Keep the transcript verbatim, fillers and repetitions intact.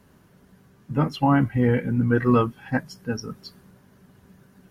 That's why I'm here in the middle of het desert.